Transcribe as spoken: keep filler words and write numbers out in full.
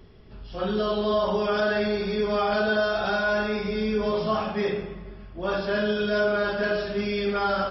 صلى الله عليه وعلى آله وصحبه وسلم تسليما.